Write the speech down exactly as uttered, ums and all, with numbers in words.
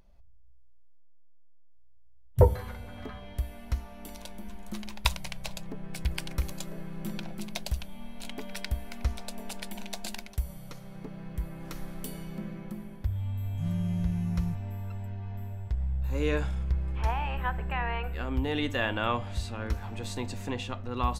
Hey, uh... Hey, how's it going? I'm nearly there now, so I just need to finish up the last